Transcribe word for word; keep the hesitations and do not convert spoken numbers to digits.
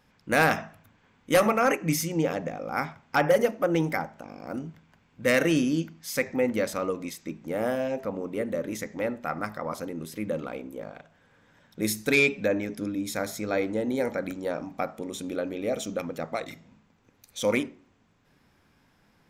Nah, yang menarik di sini adalah adanya peningkatan dari segmen jasa logistiknya, kemudian dari segmen tanah, kawasan industri, dan lainnya. Listrik dan utilisasi lainnya nih yang tadinya empat puluh sembilan miliar sudah mencapai sorry